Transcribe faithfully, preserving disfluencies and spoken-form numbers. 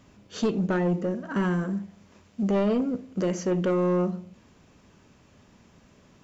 hit by the ah then there's a door.